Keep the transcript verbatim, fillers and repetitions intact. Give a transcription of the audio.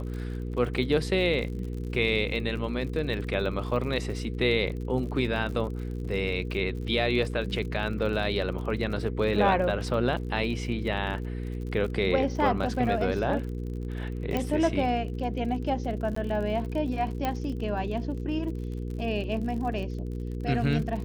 porque yo sé que en el momento en el que a lo mejor necesite un cuidado de que diario estar checándola y a lo mejor ya no se puede claro. levantar sola, ahí sí ya creo que pues exacto, por más que me duela eso, este, eso es lo sí. que, que tienes que hacer cuando la veas que ya esté así, que vaya a sufrir, eh, es mejor eso. Pero uh-huh. mientras